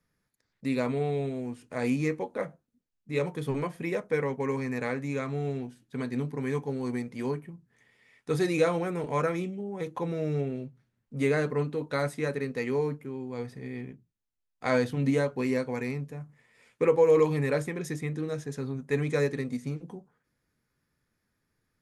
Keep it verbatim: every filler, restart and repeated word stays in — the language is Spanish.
Digamos, hay épocas, digamos que son más frías, pero por lo general, digamos, se mantiene un promedio como de veintiocho. Entonces, digamos, bueno, ahora mismo es como llega de pronto casi a treinta y ocho, a veces, a veces un día puede llegar a cuarenta, pero por lo general siempre se siente una sensación térmica de treinta y cinco.